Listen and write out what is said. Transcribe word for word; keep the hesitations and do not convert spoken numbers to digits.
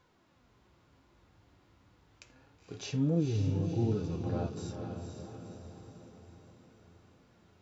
почему я не могу разобраться